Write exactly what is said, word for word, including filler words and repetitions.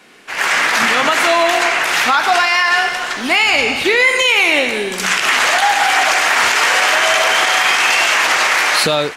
Nummer to, fra Korea, Lee Hyun-il. So